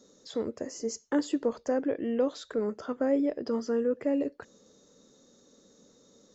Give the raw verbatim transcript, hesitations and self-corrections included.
sont assez insupportables lorsque l'on travaille dans un local clos.